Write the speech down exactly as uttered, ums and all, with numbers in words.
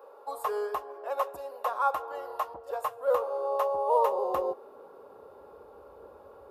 Anything that happens, just pray.